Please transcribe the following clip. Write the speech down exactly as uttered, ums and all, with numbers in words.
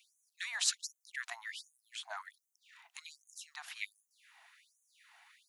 Know yourself better than your healers know it, and you seem to feel.